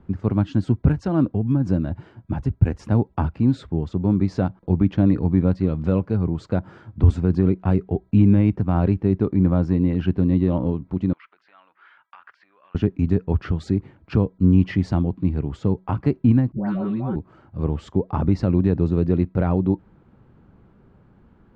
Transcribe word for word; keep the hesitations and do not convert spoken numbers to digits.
informačné sú predsa len obmedzené. Máte predstavu, akým spôsobom by sa obyčajní obyvatelia Veľkého Ruska dozvedeli aj o inej tvári tejto invázie, nie, že to nejde o Putinovú špeciálnu akciu, ale že ide o čosi, čo ničí samotných Rusov? Aké iné kanály v Rusku, aby sa ľudia dozvedeli pravdu?